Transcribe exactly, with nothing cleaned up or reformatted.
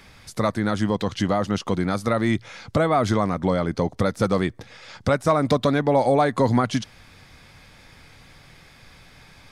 Straty na životoch či vážne škody na zdraví prevážila nad lojalitou k predsedovi. Predsa len toto nebolo o lajkoch mačič...